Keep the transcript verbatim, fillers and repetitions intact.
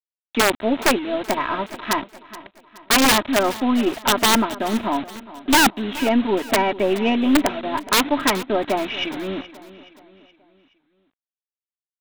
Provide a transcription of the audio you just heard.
就不会留在阿富汗。阿亚特呼吁奥巴马总统务必宣布在北约领导的阿富汗作战使命。